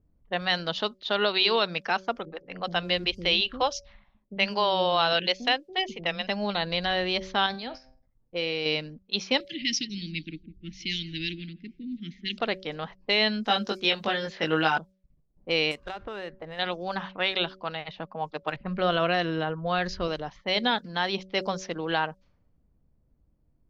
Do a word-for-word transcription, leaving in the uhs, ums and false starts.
Tremendo. Yo, yo lo vivo en mi casa porque tengo también, viste, hijos. Tengo adolescentes y también tengo una nena de diez años. Eh, y siempre es eso como mi preocupación de ver, bueno, ¿qué podemos hacer para que no estén tanto tiempo en el celular? Eh, trato de tener algunas reglas con ellos, como que, por ejemplo, a la hora del almuerzo o de la cena, nadie esté con celular.